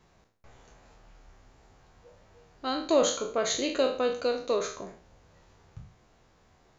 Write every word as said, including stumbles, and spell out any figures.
антошка пошли копать картошку